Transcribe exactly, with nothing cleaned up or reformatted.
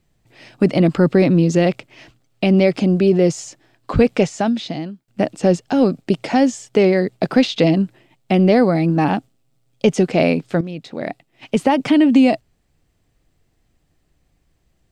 with inappropriate music. And there can be this quick assumption that says, oh, because they're a Christian and they're wearing that, it's okay for me to wear it. Is that kind of the